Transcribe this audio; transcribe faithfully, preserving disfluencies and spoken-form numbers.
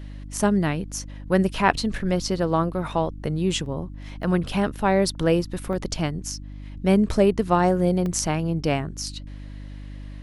Some nights, when the captain permitted a longer halt than usual, and when campfires blazed before the tents, men played the violin and sang and danced.